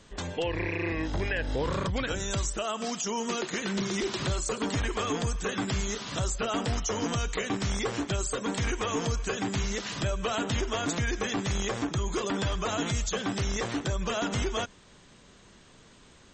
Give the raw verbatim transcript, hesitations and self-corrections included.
قربونت قربونت هستم وجومكني ناسب قربا وتني هستم وجومكني ناسب قربا وتني لبادي ما تقردني نقلم لبادي جني لبادي ما